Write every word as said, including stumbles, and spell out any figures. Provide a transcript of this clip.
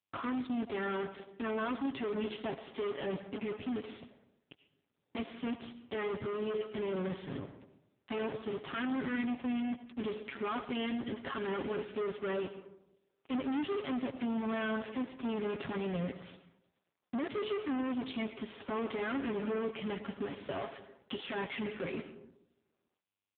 calms me down and allows me to reach that state of inner peace. I sit and I breathe and I listen. I don't set a timer or anything. I just drop in and come out when it feels right. And it usually ends up being around fifteen or twenty minutes. Meditation for me is a chance to slow down and really connect with myself, distraction-free.